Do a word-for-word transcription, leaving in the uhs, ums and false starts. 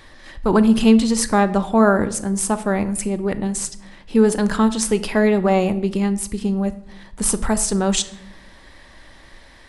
But when he came to describe the horrors and sufferings he had witnessed, he was unconsciously carried away and began speaking with the suppressed emotion